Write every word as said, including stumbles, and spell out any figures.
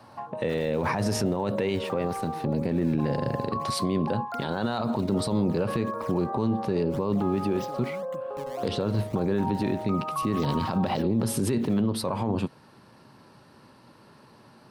آه، وحاسس ان هو تايه شويه مثلا في مجال ال- التصميم ده. يعني انا كنت مصمم جرافيك وكنت برضه فيديو اديتور، اشتغلت في مجال الفيديو اديتنج كتير يعني حبه حلوين، بس زهقت منه بصراحه وما